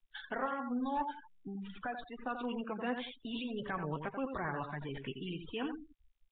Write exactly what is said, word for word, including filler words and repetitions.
равно в качестве сотрудников, да, или никому. Вот такое правило хозяйское. Или всем,